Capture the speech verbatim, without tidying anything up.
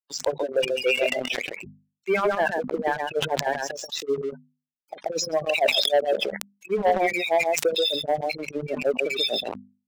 Beyond that, the master will have access to a personal ledger. You will have your own system and convenient location.